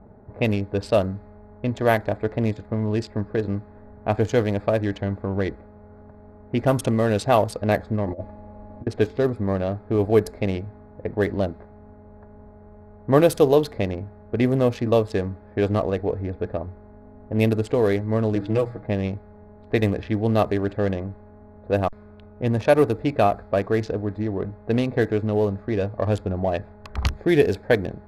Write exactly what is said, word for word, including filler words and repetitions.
Kenny, the son, interact after Kenny's been released from prison after serving a five-year term for rape. He comes to Myrna's house and acts normal. This disturbs Myrna, who avoids Kenny at great length. Myrna still loves Kenny, but even though she loves him, she does not like what he has become. In the end of the story, Myrna leaves a note for Kenny, stating that she will not be returning to the house. In The Shadow of the Peacock by Grace Edwards Yearwood, the main characters Noel and Frida are husband and wife. Frida is pregnant,